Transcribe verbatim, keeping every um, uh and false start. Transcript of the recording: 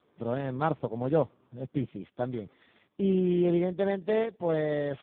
pero en marzo, como yo, es Piscis también. Y evidentemente, pues